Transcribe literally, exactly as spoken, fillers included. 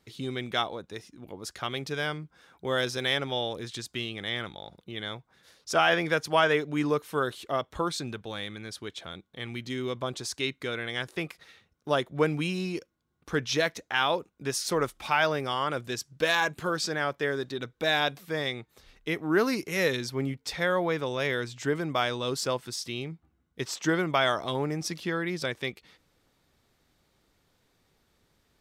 a human got what the what was coming to them, whereas an animal is just being an animal, you know. So I think that's why they we look for a, a person to blame in this witch hunt, and we do a bunch of scapegoating. I think like when we project out this sort of piling on of this bad person out there that did a bad thing, it really is, when you tear away the layers, driven by low self-esteem. It's driven by our own insecurities. I think